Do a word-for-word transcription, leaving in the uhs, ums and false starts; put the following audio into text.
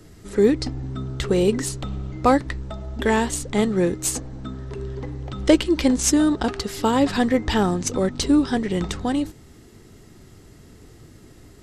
fruit, twigs, bark, grass, and roots. They can consume up to five hundred pounds or two hundred twenty